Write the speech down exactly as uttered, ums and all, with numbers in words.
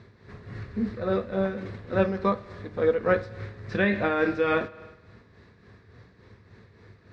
uh, eleven o'clock, if I got it right, today, and uh,